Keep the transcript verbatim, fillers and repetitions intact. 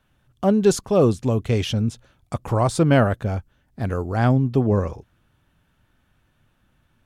undisclosed locations across America and around the world.